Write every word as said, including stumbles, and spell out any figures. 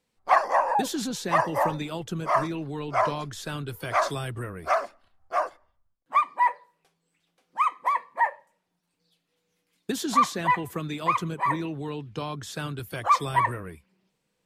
This is a sample from the Ultimate Real World Dog Sound Effects library. This is a sample from the Ultimate Real World Dog Sound Effects library.